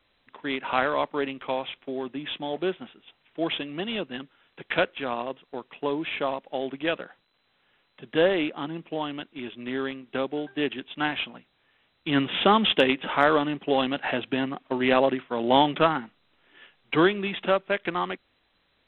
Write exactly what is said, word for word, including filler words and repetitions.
create higher operating costs for these small businesses, forcing many of them to cut jobs or close shop altogether. Today, unemployment is nearing double digits nationally. In some states, higher unemployment has been a reality for a long time. During these tough economic